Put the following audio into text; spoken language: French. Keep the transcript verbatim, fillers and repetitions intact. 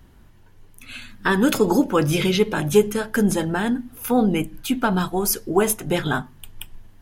Un autre groupe dirigé par Dieter Kunzelmann fonde les Tupamaros West Berlin.